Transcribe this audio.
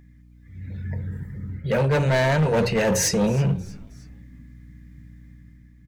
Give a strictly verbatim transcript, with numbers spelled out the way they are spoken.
Younger man what he had seen.